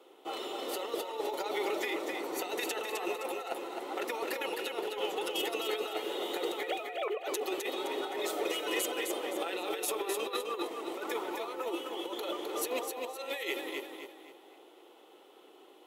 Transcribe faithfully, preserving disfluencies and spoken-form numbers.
సర్వతోముఖాభివృద్ధి సాధించడం అందరూ ప్రతి ఒక్కరిని ముందు కర్తవ్యం స్ఫూర్తిగా తీసుకుని ఆయన విశ్వవసుందరులు ప్రతి ఒక్కరు ఒక సింహాసనాన్ని